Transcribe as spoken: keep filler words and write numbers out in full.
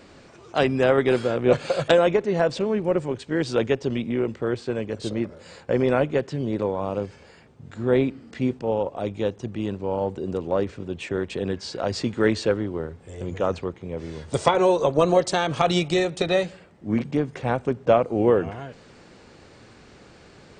I never get a bad meal. And I get to have so many wonderful experiences. I get to meet you in person. I get That's to meet, right. I mean, I get to meet a lot of great people. I get to be involved in the life of the church, and it's, I see grace everywhere. Amen. I mean, God's working everywhere. The final, uh, one more time, how do you give today? we give catholic dot org. All right.